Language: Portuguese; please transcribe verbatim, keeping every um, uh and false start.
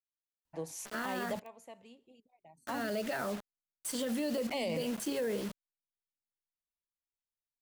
Ah. Aí dá pra você abrir e guardar, sabe? Ah, legal. Você já viu The Big Bang Theory?